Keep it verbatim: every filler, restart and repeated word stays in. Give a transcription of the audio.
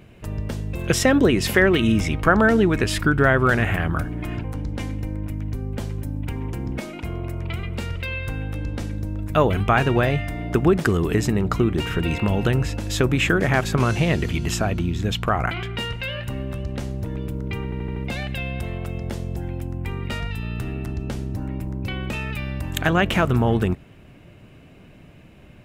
Assembly is fairly easy, primarily with a screwdriver and a hammer. Oh, and by the way, the wood glue isn't included for these moldings, so be sure to have some on hand if you decide to use this product. I like how the molding